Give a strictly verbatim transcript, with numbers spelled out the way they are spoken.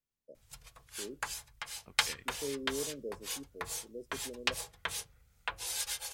¿sí? Okay. Y se dividen en dos equipos. Los que tienen la...